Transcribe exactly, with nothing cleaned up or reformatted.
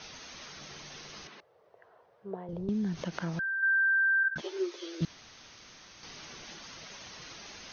Малина такова.